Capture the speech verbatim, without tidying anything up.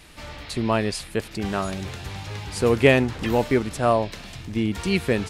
to minus fifty-nine. So again, you won't be able to tell the defense